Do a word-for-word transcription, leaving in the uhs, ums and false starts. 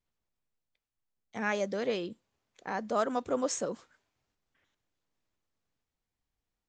Ai, adorei. Adoro uma promoção.